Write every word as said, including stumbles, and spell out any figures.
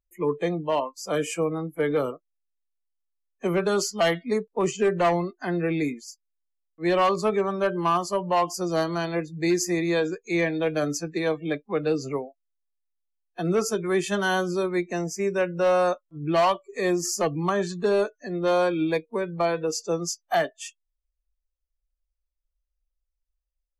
floating box as shown in figure, if it is slightly pushed it down and released. We are also given that mass of box is m and its base area is A and the density of liquid is rho. In this situation, as we can see that the block is submerged in the liquid by distance h.